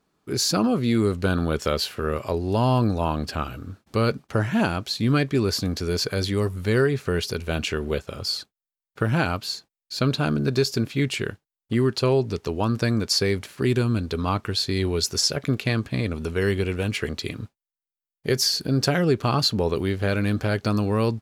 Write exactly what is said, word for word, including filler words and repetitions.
Some of you have been with us for a long, long time, but perhaps you might be listening to this as your very first adventure with us. Perhaps, sometime in the distant future, you were told that the one thing that saved freedom and democracy was the second campaign of the Very Good Adventuring Team. It's entirely possible that we've had an impact on the world